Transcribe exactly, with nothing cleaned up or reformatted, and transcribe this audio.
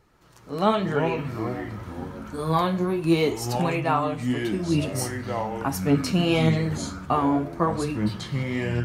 Laundry. Laundry. Laundry gets twenty dollars for two weeks. I spend ten um per week.